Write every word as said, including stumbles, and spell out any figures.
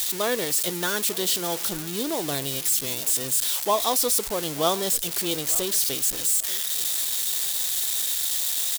learners in non-traditional communal learning experiences, while also supporting wellness and creating safe spaces.